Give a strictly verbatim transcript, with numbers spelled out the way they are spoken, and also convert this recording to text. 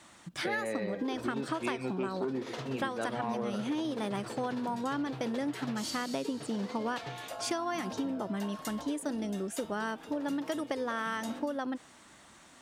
ถ้าสมมุติในความเข้าใจของเราเราจะทำยังไงให้หลายๆคนมองว่ามันเป็นเรื่องธรรมชาติได้จริงๆเพราะว่าเชื่อว่าอย่างที่มินบอกมันมีคนที่ส่วนหนึ่งรู้สึกว่าพูดแล้วมันก็ดูเป็นลางพูดแล้วมัน